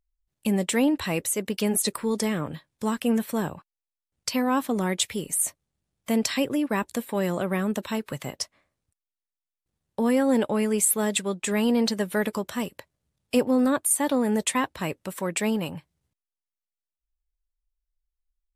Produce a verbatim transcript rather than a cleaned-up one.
In the drain pipes, it begins to cool down, blocking the flow. Tear off a large piece. Then tightly wrap the foil around the pipe with it. Oil and oily sludge will drain into the vertical pipe. It will not settle in the trap pipe before draining.